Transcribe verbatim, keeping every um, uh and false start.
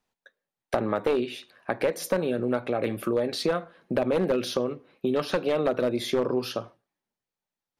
Tanmateix, aquests tenien una clara influència de Mendelssohn i no seguien la tradició russa.